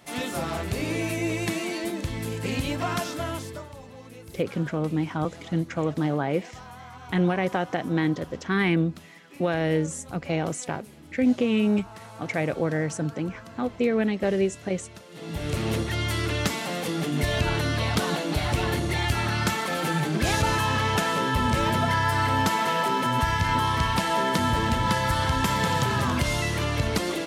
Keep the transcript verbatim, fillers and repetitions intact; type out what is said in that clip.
Take control of my health, control of my life. And what I thought that meant at the time was, okay, I'll stop drinking. I'll try to order something healthier when I go to these places.